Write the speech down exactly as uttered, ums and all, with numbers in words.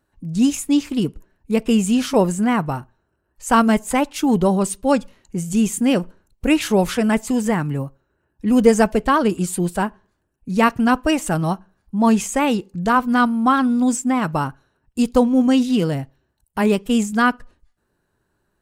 дійсний хліб, який зійшов з неба. Саме це чудо Господь здійснив, прийшовши на цю землю. Люди запитали Ісуса, як написано, Мойсей дав нам манну з неба, і тому ми їли. А який знак